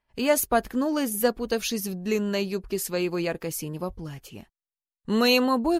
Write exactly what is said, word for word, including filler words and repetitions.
Я споткнулась, запутавшись в длинной юбке своего ярко-синего платья. Моему бойфренду